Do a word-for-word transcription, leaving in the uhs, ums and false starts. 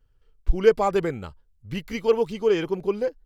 ফুলে পা দেবেন না। বিক্রি করবো কি করে এরকম করলে?